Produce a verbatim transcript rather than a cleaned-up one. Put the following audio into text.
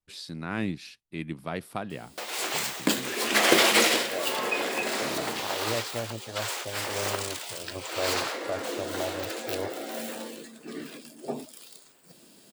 sinais, ele vai falhar. Aí aqui a gente vai ficando, a gente vai passando mais um pouco.